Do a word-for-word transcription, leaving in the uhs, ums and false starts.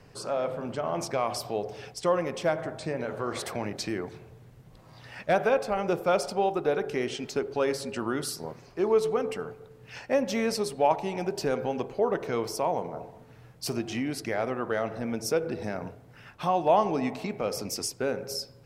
Uh, from John's Gospel, starting at chapter ten at verse twenty-two. At that time, the festival of the dedication took place in Jerusalem. It was winter, and Jesus was walking in the temple in the portico of Solomon. So the Jews gathered around him and said to him, "How long will you keep us in suspense?